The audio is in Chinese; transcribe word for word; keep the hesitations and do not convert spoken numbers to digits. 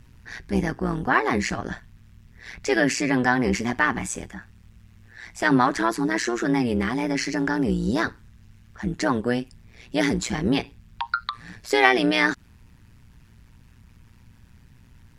被他滚瓜烂熟了。这个市政纲领是他爸爸写的，像毛超从他叔叔那里拿来的市政纲领一样，很正规，也很全面。虽然里面